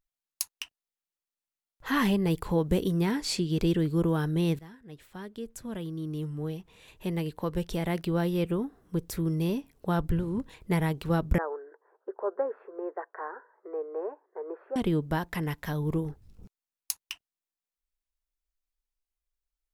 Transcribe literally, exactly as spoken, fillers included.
Haha hena ikombe inya cigĩrĩirwo igũrũ wa metha na ibangĩtwo raini-inĩ ĩmwe. Hena gĩkombe kĩa rangi wa yellow, mũtune, wa blue na rangi wa brown. Ikombe ici nĩ thaka, nene na nĩ cia rĩũmba kana kaurũ.